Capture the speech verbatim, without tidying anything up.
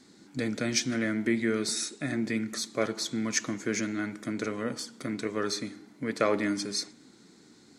The intentionally ambiguous ending sparks much confusion and controversy with audiences.